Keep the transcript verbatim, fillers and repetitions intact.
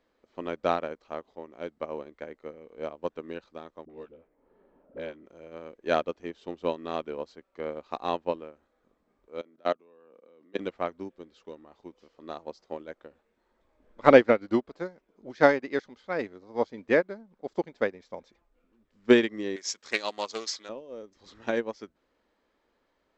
vanuit daaruit ga ik gewoon uitbouwen en kijken ja, wat er meer gedaan kan worden. En uh, ja, dat heeft soms wel een nadeel als ik uh, ga aanvallen en daardoor uh, minder vaak doelpunten scoren. Maar goed, vandaag was het gewoon lekker. We gaan even naar de doelpunten. Hoe zou je de eerste omschrijven? Dat was in derde of toch in tweede instantie? Weet ik niet eens. Het ging allemaal zo snel. Uh, volgens mij was het